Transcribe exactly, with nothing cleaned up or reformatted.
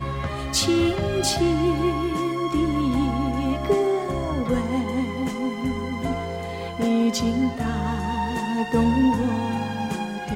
轻轻的一个吻，已经打动我的